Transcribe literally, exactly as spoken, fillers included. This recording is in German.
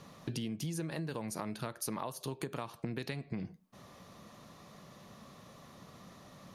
die in diesem Änderungsantrag zum Ausdruck gebrachten Bedenken.